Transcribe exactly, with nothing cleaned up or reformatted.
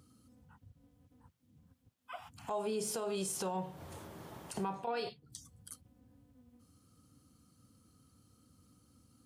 Ho visto, ho visto. Ma poi